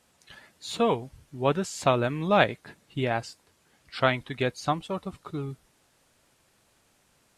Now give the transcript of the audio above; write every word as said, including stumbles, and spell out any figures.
“So, what is Salem like?” he asked, trying to get some sort of clue.